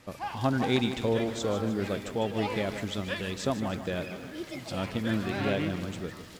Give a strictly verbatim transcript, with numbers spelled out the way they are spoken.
one hundred eighty total, so I think there's like twelve recaptures on the day, something like that. I uh, can't remember the exact numbers, but